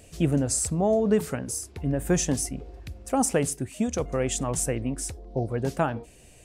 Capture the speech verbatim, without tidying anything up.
Even a small difference in efficiency translates to huge operational savings over the time.